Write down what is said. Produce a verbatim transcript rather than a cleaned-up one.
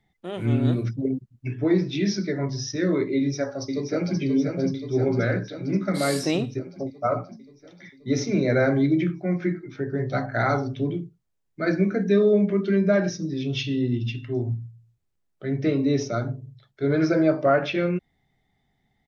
Hum, Uhum. foi depois disso que aconteceu, ele se afastou tanto de mim quanto do Roberto, nunca mais Sim. teve contato. E assim, era amigo de con- fre- frequentar a casa, tudo, mas nunca deu uma oportunidade assim de a gente, tipo, para entender, sabe? Pelo menos da minha parte, eu